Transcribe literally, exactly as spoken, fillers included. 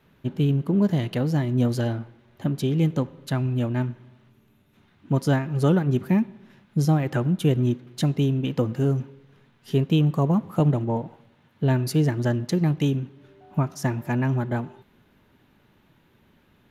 Nhịp tim cũng có thể kéo dài nhiều giờ, thậm chí liên tục trong nhiều năm. Một dạng rối loạn nhịp khác do hệ thống truyền nhịp trong tim bị tổn thương, khiến tim co bóp không đồng bộ, làm suy giảm dần chức năng tim hoặc giảm khả năng hoạt động.